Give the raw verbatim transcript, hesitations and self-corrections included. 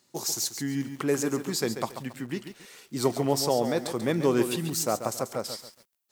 ce qui plaisait le plus à une partie du public, ils ont commencé à en mettre même dans des films où ça n'a pas sa place.